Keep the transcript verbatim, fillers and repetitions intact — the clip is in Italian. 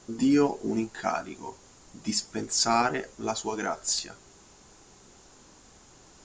Dio un incarico: dispensare la sua grazia.